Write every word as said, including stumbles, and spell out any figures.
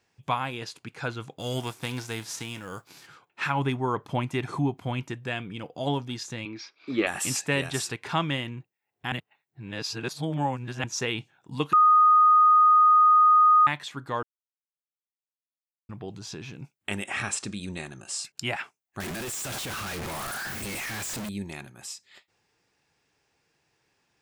biased because of all the things they've seen or how they were appointed, who appointed them, you know, all of these things. Yes. Instead, yes. just to come in and in this, this whole world doesn't say, look at acts regarding decision. And it has to be unanimous. Yeah. Right. That is such a high bar. It has to be unanimous.